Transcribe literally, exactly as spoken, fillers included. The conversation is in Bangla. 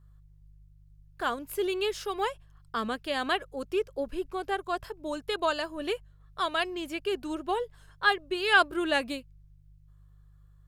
কাউন্সেলিংয়ের সময় আমাকে আমার অতীত অভিজ্ঞতার কথা বলতে বলা হলে আমার নিজেকে দুর্বল আর বেআব্রু লাগে।